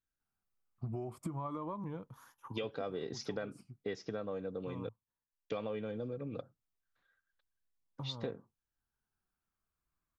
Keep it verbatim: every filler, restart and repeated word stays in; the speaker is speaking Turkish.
Wolf Team hala var mı ya? Yok abi, O çok eskiden eski. eskiden oynadım oyunları. Ha. Şu an oyun oynamıyorum da. İşte Ha.